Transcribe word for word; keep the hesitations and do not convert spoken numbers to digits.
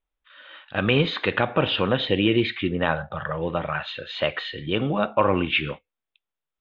A més que cap persona seria discriminada per raó de raça, sexe, llengua o religió.